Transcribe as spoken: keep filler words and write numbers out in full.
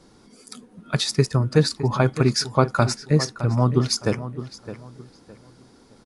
Acesta este un test cu HyperX Quadcast S pe modul stereo.